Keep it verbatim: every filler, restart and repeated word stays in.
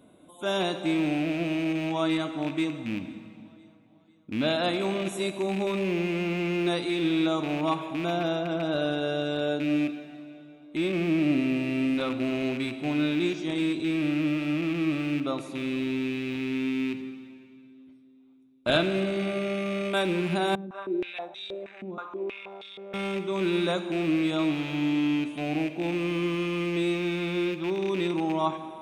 فات ويقبضن ما يمسكهن إلا الرحمن إنه بكل شيء بصير أمن هذا الذي هو جند لكم ينصركم من دون الرحمن